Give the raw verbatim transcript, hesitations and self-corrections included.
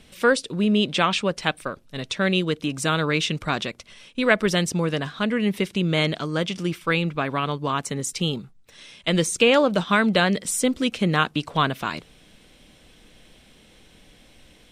First, we meet Joshua Tepfer, an attorney with the Exoneration Project. He represents more than one hundred fifty men allegedly framed by Ronald Watts and his team. And the scale of the harm done simply cannot be quantified.